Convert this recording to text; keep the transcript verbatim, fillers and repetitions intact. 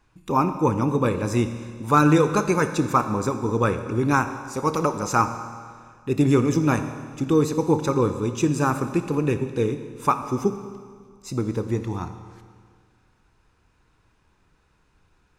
Toán của nhóm G bảy là gì và liệu các kế hoạch trừng phạt mở rộng của G bảy đối với Nga sẽ có tác động ra sao? Để tìm hiểu nội dung này, chúng tôi sẽ có cuộc trao đổi với chuyên gia phân tích các vấn đề quốc tế Phạm Phú Phúc. Xin mời biên tập viên Thu Hà.